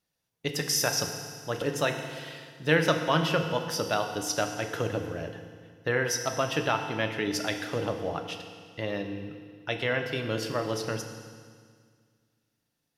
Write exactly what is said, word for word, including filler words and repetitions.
It's accessible. Like, it's like there's a bunch of books about this stuff I could have read. There's a bunch of documentaries I could have watched. And I guarantee most of our listeners